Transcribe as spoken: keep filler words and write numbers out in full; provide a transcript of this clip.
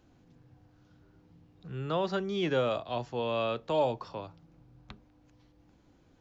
Not need of talk.